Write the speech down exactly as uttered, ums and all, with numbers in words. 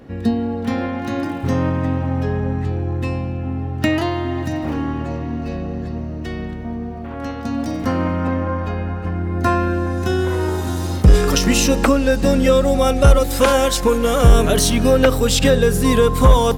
کاش میشد کل دنیا رو من برات فرش کنم، هرچی گل خوشگل زیر پات